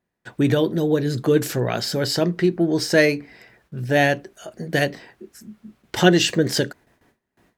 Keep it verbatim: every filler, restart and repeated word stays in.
We don't know what is good for us, or some people will say that, uh, that punishments are